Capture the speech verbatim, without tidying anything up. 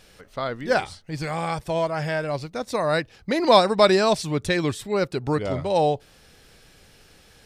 Like five years. Yeah. He's like, oh, I thought I had it. I was like, that's all right. Meanwhile, everybody else is with Taylor Swift at Brooklyn yeah. Bowl.